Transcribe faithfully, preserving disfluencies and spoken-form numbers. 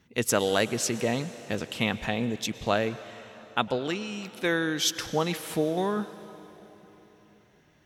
It's a legacy game. It has a campaign that you play. I believe there's twenty-four